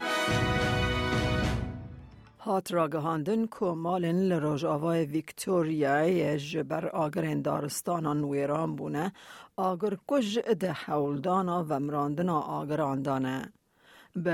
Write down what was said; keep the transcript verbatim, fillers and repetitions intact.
هات راگهاندن که مالن لروج آوای ویکتوریای جبر آگرین دارستانان ویران بونه آگر کج ده حولدانا و مراندنا آگراندانه.